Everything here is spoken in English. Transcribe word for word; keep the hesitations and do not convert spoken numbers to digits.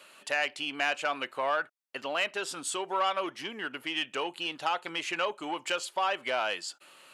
Tag team match on the card, Atlantis and Soberano Junior defeated Doki and Taka Michinoku with just five guys.